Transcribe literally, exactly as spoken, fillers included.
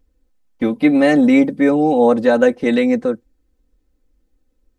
क्योंकि मैं लीड पे हूँ और ज्यादा खेलेंगे तो।